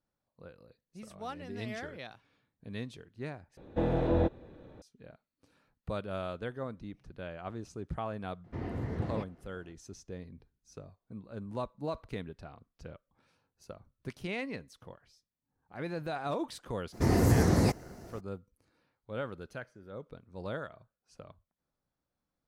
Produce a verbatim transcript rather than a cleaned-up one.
lately. He's so, won I mean, in the injured, area. And injured, yeah. Yeah. But uh, they're going deep today. Obviously, probably not blowing thirty sustained. So And, and Lupp, Lupp came to town, too. So the Canyons course. I mean, the, the Oaks course for the, whatever, the Texas Open, Valero. So